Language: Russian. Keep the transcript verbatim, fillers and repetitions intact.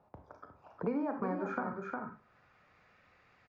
Привет, моя душа, душа.